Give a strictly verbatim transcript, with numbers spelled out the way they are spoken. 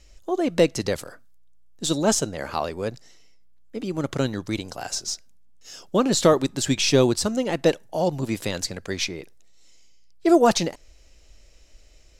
Well, they beg to differ. There's a lesson there, Hollywood. Maybe you want to put on your reading glasses. Wanted to start with this week's show with something I bet all movie fans can appreciate. You ever watch an